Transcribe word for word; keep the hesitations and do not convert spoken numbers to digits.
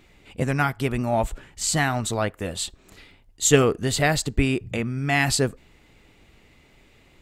if they're not giving off sounds like this. So this has to be a massive